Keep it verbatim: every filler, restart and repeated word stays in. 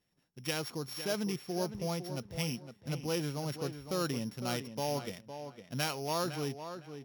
The Jazz scored seventy-four points in the paint, and the Blazers only scored thirty in tonight's ball game. And that largely